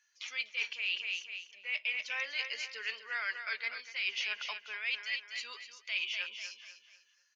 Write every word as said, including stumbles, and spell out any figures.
Three decades, the entirely student-run organization operated two stations.